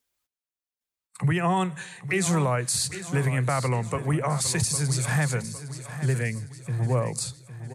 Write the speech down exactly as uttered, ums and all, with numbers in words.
We aren't Israelites living in Babylon, but we are citizens of heaven living in the world.